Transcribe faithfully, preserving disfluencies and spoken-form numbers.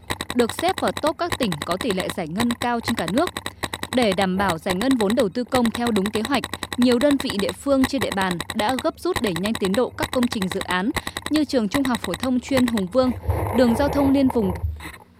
được xếp vào top các tỉnh có tỷ lệ giải ngân cao trên cả nước. Để đảm bảo giải ngân vốn đầu tư công theo đúng kế hoạch, nhiều đơn vị địa phương trên địa bàn đã gấp rút đẩy nhanh tiến độ các công trình dự án như trường Trung học phổ thông chuyên Hùng Vương, đường giao thông liên vùng,